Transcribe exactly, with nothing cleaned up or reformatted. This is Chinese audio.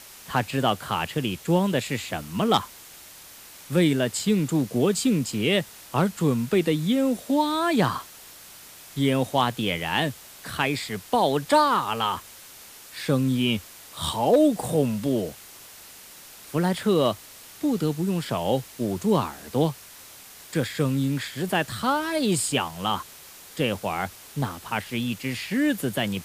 他知道卡车里装的是什么了。为了庆祝国庆节而准备的烟花呀！烟花点燃，开始爆炸了，声音好恐怖。弗莱彻不得不用手捂住耳朵，这声音实在太响了。这会儿哪怕是一只狮子在你